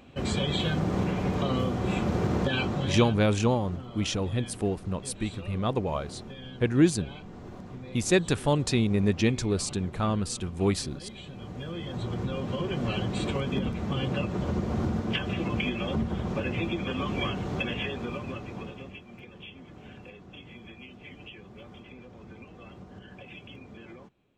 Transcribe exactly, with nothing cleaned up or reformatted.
Jean Valjean, we shall henceforth not speak of him otherwise, had risen. He said to Fantine in the gentlest and calmest of voices, "Millions with no voting rights toward the occupying government." Absolutely, you know, but I think in the long run, and I say in the long run because I don't think we can achieve uh, this in the near future. We have to think about the long run. I think in the long